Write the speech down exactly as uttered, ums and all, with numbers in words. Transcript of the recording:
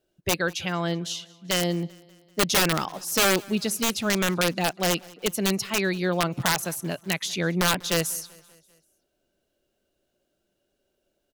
bigger challenge than the general. So we just need to remember that, like, it's an entire year-long process ne- next year, not just